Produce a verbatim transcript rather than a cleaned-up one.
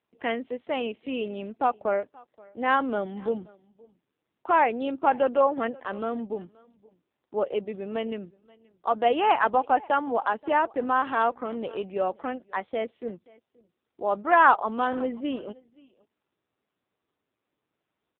pensesan fi nyimpa kor na amambum. Kwar nyimpa dodo hwan amambum wo ebibimanim. Obeye abokosam wo afi apema ha kron na eduokron ahyesim. Wo bra oman zi